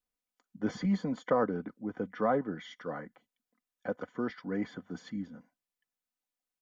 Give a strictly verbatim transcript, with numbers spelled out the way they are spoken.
The season started with a drivers' strike at the first race of the season.